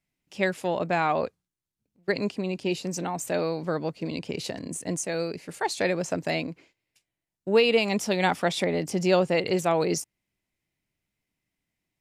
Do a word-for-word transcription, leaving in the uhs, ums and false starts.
careful about written communications and also verbal communications. And so if you're frustrated with something, waiting until you're not frustrated to deal with it is always